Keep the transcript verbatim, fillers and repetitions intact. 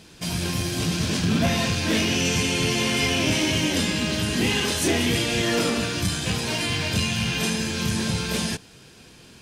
Let me entertain you.